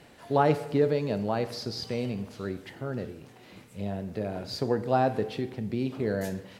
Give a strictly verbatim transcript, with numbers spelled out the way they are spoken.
life-giving and life-sustaining for eternity. And uh, so we're glad that you can be here. And